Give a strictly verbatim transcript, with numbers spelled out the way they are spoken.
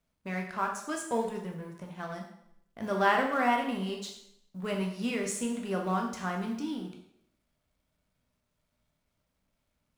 Mary Cox was older than Ruth and Helen, and the latter were at an age when a year seemed to be a long time indeed.